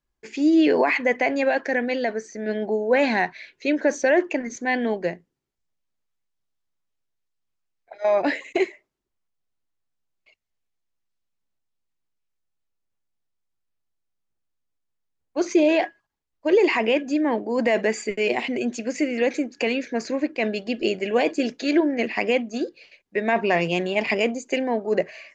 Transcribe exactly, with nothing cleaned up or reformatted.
في واحدة تانية بقى كراميلا بس من جواها في مكسرات، كان اسمها نوجا. اه. بصي هي كل الحاجات دي موجودة، بس احنا انتي بصي دلوقتي بتتكلمي في مصروفك كان بيجيب ايه. دلوقتي الكيلو من الحاجات دي بمبلغ، يعني هي الحاجات دي ستيل موجودة.